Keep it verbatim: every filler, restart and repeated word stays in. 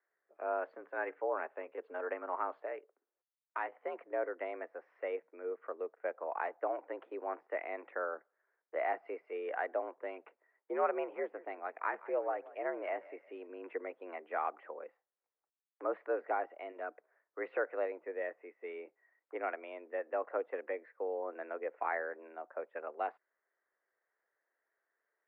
Uh, Cincinnati four, and I think it's Notre Dame and Ohio State. I think Notre Dame is a safe move for Luke Fickell. I don't think he wants to enter the S E C. I don't think, you know what I mean? Here's the thing. Like, I feel like entering the S E C means you're making a job choice. Most of those guys end up recirculating through the S E C. You know what I mean? They'll coach at a big school, and then they'll get fired, and they'll coach at a less